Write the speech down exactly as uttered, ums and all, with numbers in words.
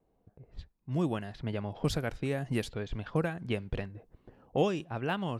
Muy buenas, me llamo José García y esto es Mejora y Emprende. Hoy hablamos